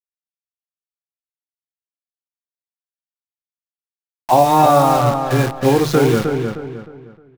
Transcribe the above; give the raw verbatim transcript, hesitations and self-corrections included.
Aa, evet doğru söylüyor.